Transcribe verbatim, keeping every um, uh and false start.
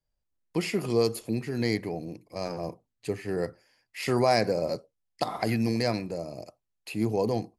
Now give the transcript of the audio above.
不适合从事那种呃，就是室外的大运动量的体育活动。